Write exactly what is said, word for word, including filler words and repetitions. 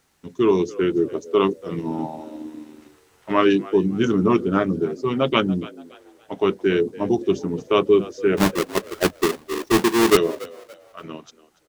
苦労しているというか、ストラあのー、あまりこうリズムに乗れてないので、そういう中に、まあ、こうやって、まあ、僕としてもスタートして、またパッと入ってるので、そういうところでは、あの、